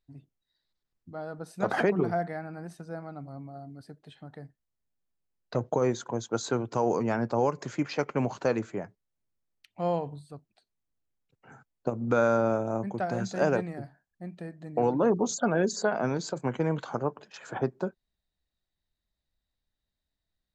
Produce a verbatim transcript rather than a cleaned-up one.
دي. ب- بس طب نفس كل حلو. حاجة يعني، أنا لسه زي ما أنا ما, ما, ما سبتش مكان. طب كويس كويس، بس طو... يعني طورت فيه بشكل مختلف يعني. اه بالظبط. طب آه، أنت كنت أنت إيه هسألك. الدنيا أنت إيه الدنيا قول والله لي. بص، انا لسه انا لسه في مكاني، متحركتش في حتة.